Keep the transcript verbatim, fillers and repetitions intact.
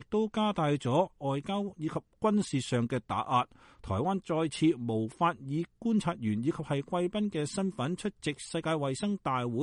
都加大咗外交以及軍事上嘅打壓。台灣再次無法以觀察員以及係貴賓嘅身份出席世界衛生大會。